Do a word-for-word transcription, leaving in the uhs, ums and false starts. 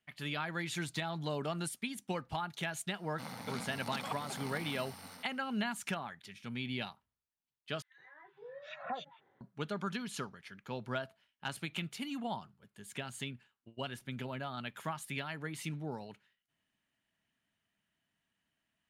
Back to the iRacers download on the Speed Sport Podcast Network, presented by Crossview Radio and on NASCAR Digital Media. Just with our producer, Richard Colbreth, as we continue on with discussing what has been going on across the iRacing world.